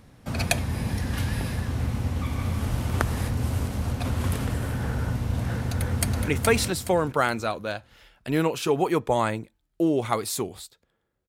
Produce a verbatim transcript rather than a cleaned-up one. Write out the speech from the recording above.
Any faceless foreign brands out there, and you're not sure what you're buying or how it's sourced?